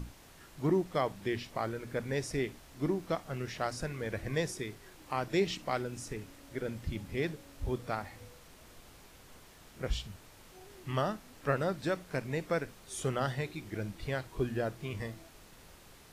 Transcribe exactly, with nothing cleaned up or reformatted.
गुरु का उपदेश पालन करने से, गुरु का अनुशासन में रहने से, आदेश पालन से ग्रंथि भेद होता है। प्रश्न, मां प्रणव जप करने पर सुना है कि ग्रंथियां खुल जाती हैं।